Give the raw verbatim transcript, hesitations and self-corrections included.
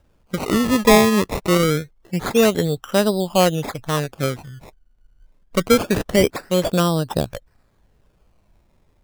His easygoing exterior concealed an incredible hardness upon occasion, but this was Kate's first knowledge of it.